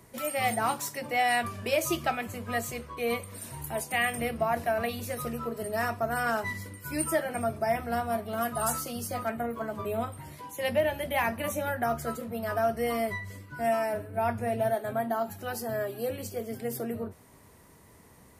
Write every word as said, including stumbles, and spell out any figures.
டாக்ஸ்க்கு பேசிக் comments set stand park அதெல்லாம் ஈஸியா சொல்லி கொடுத்துருங்க. அப்பதான் ஃபியூச்சர்ல நமக்கு பயம் இல்லாம இருக்கலாம், டாக்ஸ் ஈஸியா கண்ட்ரோல் பண்ண முடியும். சில பேர் வந்துட்டு அக்ரெசிவான டாக்ஸ் வச்சிருப்பீங்க, அதாவது ராட்வெய்லர் அந்த மாதிரி டாக்ஸ்க்குலாம் ஏர்லி ஸ்டேஜஸ்ல சொல்லி கொடுத்து